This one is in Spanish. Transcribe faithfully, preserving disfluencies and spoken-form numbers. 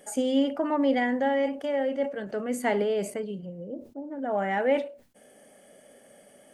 Sí, como mirando a ver qué doy, de pronto me sale esta. Yo dije, "Ve, bueno, la voy a ver".